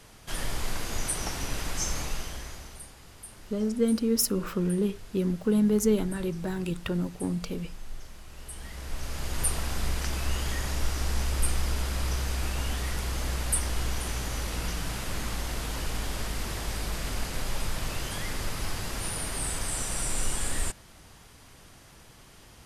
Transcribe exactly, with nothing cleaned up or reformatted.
Pulezidenti Yusuf Lule ye mukulembeze eyamala ebbanga ettono ku ntebe.